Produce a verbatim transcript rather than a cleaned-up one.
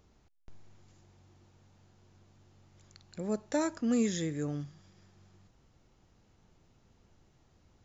вот так мы и живем